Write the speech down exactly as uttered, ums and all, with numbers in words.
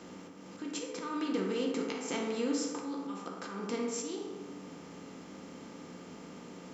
Could you tell me the way to S M U School of Accountancy?